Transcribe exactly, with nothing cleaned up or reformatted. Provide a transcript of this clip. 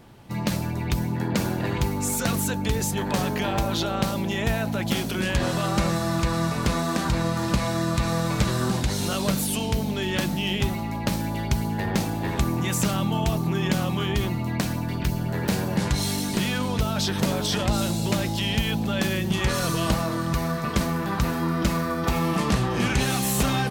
Серце пісню покаже, мне таки треба. Навіть сумні дні, не самотні ми, і у наших очах блакитне небо.